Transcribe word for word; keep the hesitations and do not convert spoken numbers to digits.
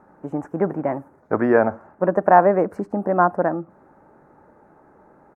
Jižinský, dobrý den. Dobrý den. Budete právě vy příštím primátorem?